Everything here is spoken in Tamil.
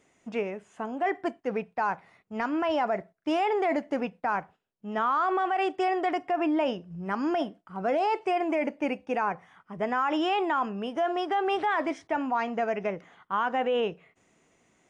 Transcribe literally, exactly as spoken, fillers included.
என்று சங்கல்பித்து விட்டார். நம்மை அவர் தேர்ந்தெடுத்து விட்டார். நாம் அவரை தேர்ந்தெடுக்கவில்லை, நம்மை அவரே தேர்ந்தெடுத்திருக்கிறார். அதனாலேயே நாம் மிக மிக மிக அதிர்ஷ்டம் வாய்ந்தவர்கள். ஆகவே